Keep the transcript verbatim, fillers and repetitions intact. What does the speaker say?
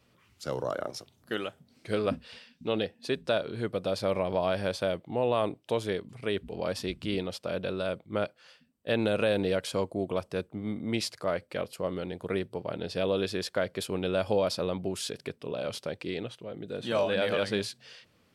seuraajansa. Kyllä. Kyllä. No niin, sitten hypätään seuraavaan aiheeseen. Me ollaan tosi riippuvaisia Kiinasta edelleen. Me ennen reenijaksoa googlattiin, että mistä kaikkialta Suomi on niinku riippuvainen. Siellä oli siis kaikki suunnilleen H S L:n bussitkin tulee jostain Kiinasta vai miten se Joo, oli. Ja, niin ja siis